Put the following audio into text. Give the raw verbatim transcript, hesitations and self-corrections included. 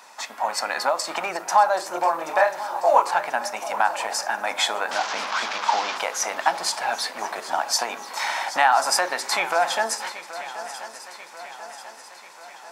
Points on it as well, so you can either tie those to the bottom of your bed or tuck it underneath your mattress and make sure that nothing creepy crawly gets in and disturbs your good night's sleep. Now, as I said, there's two versions.